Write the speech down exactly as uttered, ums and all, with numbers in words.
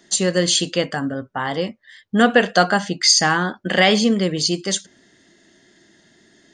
del xiquet amb el pare, no pertoca fixar règim de visites